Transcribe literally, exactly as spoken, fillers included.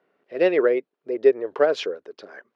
At any rate, they didn't impress her at the time.